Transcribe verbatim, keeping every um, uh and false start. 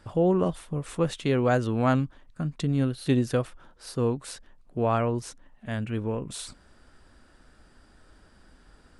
whole of her first year was one continual series of sulks, quarrels, and revolts.